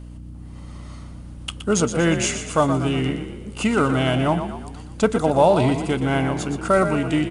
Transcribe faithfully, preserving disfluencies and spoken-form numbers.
Here's a page from the Keyer manual, typical of all the Heathkit manuals, incredibly detailed.